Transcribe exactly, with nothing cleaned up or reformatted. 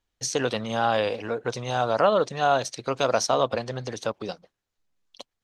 Este lo tenía, eh, lo, lo tenía agarrado, lo tenía, este, creo que abrazado, aparentemente lo estaba cuidando.